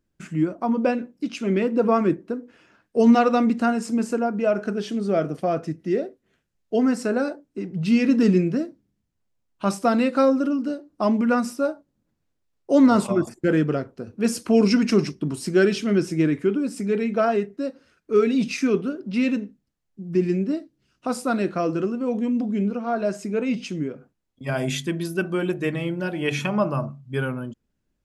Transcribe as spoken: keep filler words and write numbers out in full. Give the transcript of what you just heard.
üflüyor. Ama ben içmemeye devam ettim. Onlardan bir tanesi mesela bir arkadaşımız vardı Fatih diye. O mesela e, ciğeri delindi. Hastaneye kaldırıldı ambulansta. Ondan sonra Oha. sigarayı bıraktı. Ve sporcu bir çocuktu bu. Sigara içmemesi gerekiyordu ve sigarayı gayet de öyle içiyordu. Ciğeri delindi. Hastaneye kaldırıldı ve o gün bugündür hala sigara içmiyor. Ya işte biz de böyle deneyimler yaşamadan bir an önce